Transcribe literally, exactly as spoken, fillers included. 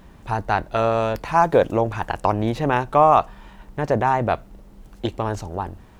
ผ่าตัดเอ่อถ้าเกิดลงผ่าตัดตอนนี้ใช่ไหมก็น่าจะได้แบบอีกประมาณสองวัน